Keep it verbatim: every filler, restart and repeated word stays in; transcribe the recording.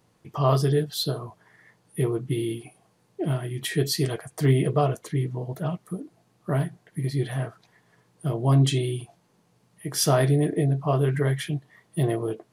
positive, so it would be uh, you should see like a three, about a three volt output, right? Because you'd have uh, one G exciting it in the positive direction, and it would